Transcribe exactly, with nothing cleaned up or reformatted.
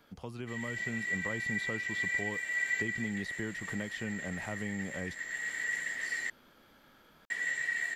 Positive emotions, embracing social support, deepening your spiritual connection, and having a